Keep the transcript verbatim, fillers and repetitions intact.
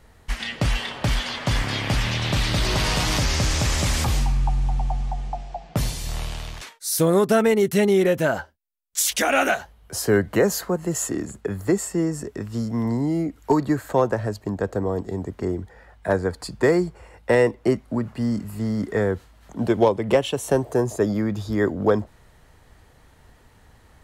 そのために手に入れた力だ。So guess what this is? This is the new audio font that has been determined in the game as of today, and it would be the uh, the well the gacha sentence that you would hear when